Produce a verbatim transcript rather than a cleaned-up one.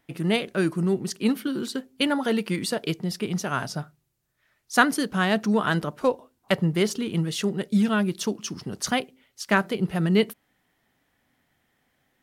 regional og økonomisk indflydelse end om religiøse og etniske interesser. Samtidig peger du og andre på, at den vestlige invasion af Irak i to tusind og tre skabte en permanent